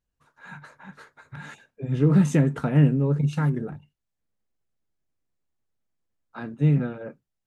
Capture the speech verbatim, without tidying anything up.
对，如果想讨厌人多，可以下雨来啊。这个